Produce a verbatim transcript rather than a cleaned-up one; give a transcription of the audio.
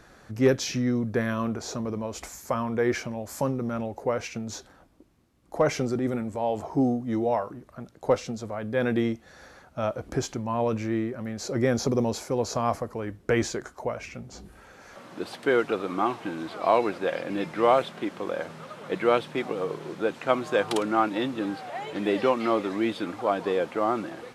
gets you down to some of the most foundational, fundamental questions, questions that even involve who you are, questions of identity, uh, epistemology. I mean, again, some of the most philosophically basic questions. The spirit of the mountain is always there, and it draws people there. It draws people that comes there who are non-Indians, and they don't know the reason why they are drawn there.